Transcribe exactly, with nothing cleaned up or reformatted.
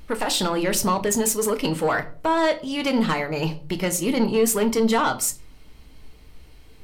professional your small business was looking for. But you didn't hire me because you didn't use LinkedIn Jobs.